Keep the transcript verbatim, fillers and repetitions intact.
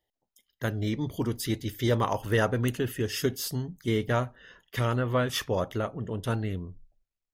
Daneben produziert die Firma auch Werbemittel für Schützen, Jäger, Karneval, Sportler und Unternehmen.